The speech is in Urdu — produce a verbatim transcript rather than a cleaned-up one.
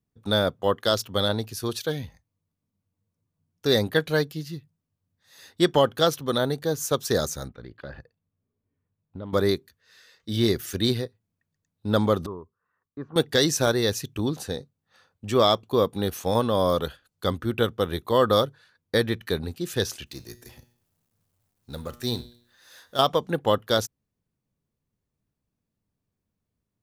اپنا پوڈکاسٹ بنانے کی سوچ رہے ہیں تو اینکر ٹرائی کیجیے۔ یہ پوڈکاسٹ بنانے کا سب سے آسان طریقہ ہے۔ نمبر ایک، یہ فری ہے۔ نمبر دو، اس میں کئی سارے ایسے ٹولز ہیں جو آپ کو اپنے فون اور کمپیوٹر پر ریکارڈ اور ایڈٹ کرنے کی فیسلٹی دیتے ہیں۔ نمبر تین، آپ اپنے پوڈکاسٹ